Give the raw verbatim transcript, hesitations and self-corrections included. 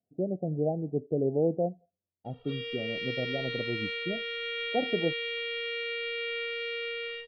Attenzione San Giovanni col televoto, attenzione, ne parliamo tra pochissimo. Quarto posto